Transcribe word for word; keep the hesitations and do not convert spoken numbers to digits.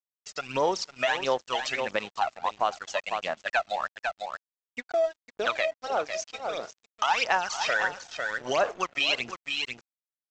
It's the most manual filtering of any platform. I'll pause for a second again. I got more. I got more. Keep going. Keep going. Okay. No, okay. Just keep going. I asked her what would be an